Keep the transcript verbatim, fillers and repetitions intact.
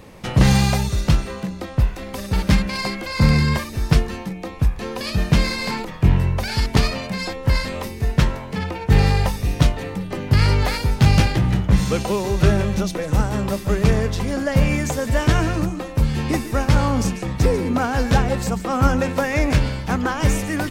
They pulled in just behind the bridge. He lays her down. He frowns. Gee, my life's a funny thing. Am I still